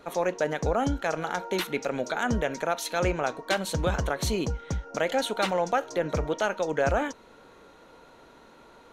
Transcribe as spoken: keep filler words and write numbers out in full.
Favorit banyak orang karena aktif di permukaan dan kerap sekali melakukan sebuah atraksi. Mereka suka melompat dan berputar ke udara